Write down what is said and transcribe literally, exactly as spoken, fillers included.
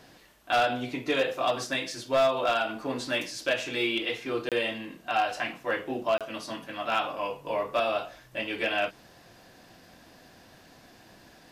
Um, you could do it for other snakes as well, um, corn snakes especially. If you're doing a tank for a ball python or something like that, or, or a boa, then you're going to